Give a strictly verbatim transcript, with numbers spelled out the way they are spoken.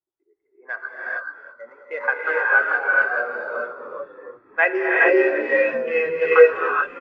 نه یعنی که حتما ولی